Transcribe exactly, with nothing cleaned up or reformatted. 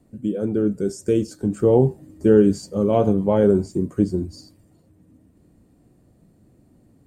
be under the state's control, there is a lot of violence in prisons.